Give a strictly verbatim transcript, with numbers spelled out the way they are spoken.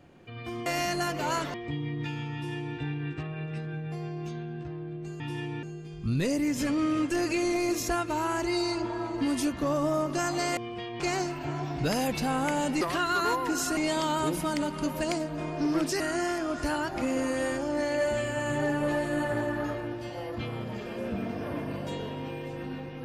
मेरी जिंदगी सवारी मुझको गले के बैठा दिखा किसिया फलक पे मुझे उठा के।